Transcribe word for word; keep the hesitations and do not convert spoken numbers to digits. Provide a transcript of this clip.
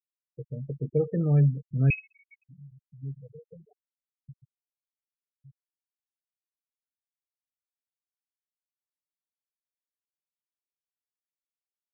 Porque creo que no es, no es.